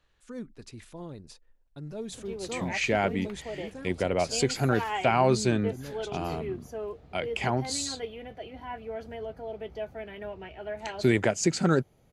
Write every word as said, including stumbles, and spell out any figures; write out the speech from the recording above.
fruit that he finds. And those fruits too shabby. They've got about six hundred thousand um, so accounts. Depending on the unit that you have, yours may look a little bit different. I know at my other house. So they've got six hundred